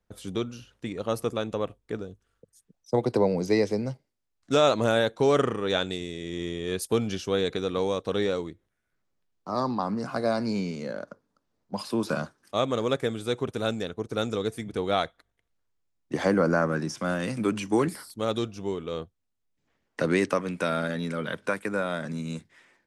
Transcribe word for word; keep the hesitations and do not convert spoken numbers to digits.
معكش دوج تيجي خلاص تطلع انت بره كده يعني. بس ممكن تبقى مؤذية سنة. لا لا، ما هي كور يعني سبونج شويه كده، اللي هو طريه قوي. اه، ما عاملين حاجة يعني مخصوصة يعني. اه، ما انا بقول لك هي مش زي كره الهند، يعني كره الهند لو جت فيك بتوجعك. دي حلوة اللعبة دي، اسمها ايه؟ دوج بول. اسمها دوج بول اه. طب ايه، طب انت يعني لو لعبتها كده يعني